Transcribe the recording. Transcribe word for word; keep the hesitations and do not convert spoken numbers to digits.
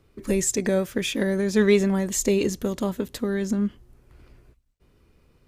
place to go for sure. There's a reason why the state is built off of tourism.